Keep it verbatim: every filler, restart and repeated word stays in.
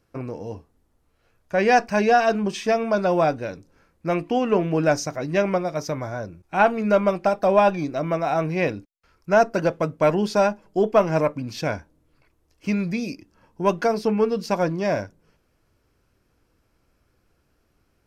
ng noo. Kaya't hayaan mo siyang manawagan ng tulong mula sa kanyang mga kasamahan. Amin namang tatawagin ang mga anghel na tagapagparusa upang harapin siya. Hindi, huwag kang sumunod sa kanya.